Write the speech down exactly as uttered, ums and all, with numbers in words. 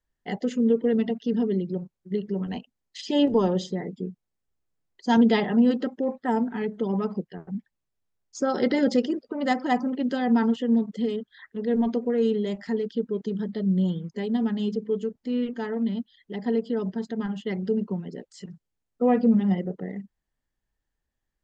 এত সুন্দর করে মেয়েটা কিভাবে লিখলো লিখলো মানে সেই বয়সে আর কি। তো আমি ডাই- আমি ওইটা পড়তাম আর একটু অবাক হতাম। তো এটাই হচ্ছে, কিন্তু তুমি দেখো এখন কিন্তু আর মানুষের মধ্যে আগের মতো করে এই লেখালেখির প্রতিভাটা নেই, তাই না? মানে এই যে প্রযুক্তির কারণে লেখালেখির অভ্যাসটা মানুষের একদমই কমে যাচ্ছে। তোমার কি মনে হয় এ ব্যাপারে?